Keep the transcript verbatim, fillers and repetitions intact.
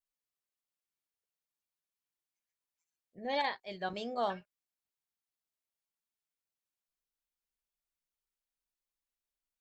¿No era el domingo?